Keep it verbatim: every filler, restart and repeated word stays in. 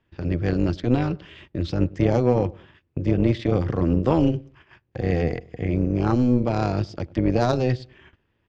a nivel nacional. En Santiago, Dionisio Rondón. Eh, en ambas actividades